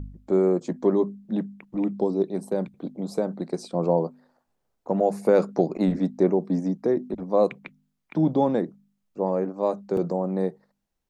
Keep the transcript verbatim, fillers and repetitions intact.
Tu peux, tu peux lui, lui poser une simple, une simple question, genre comment faire pour éviter l'obésité. Il va tout donner. Genre, il va te donner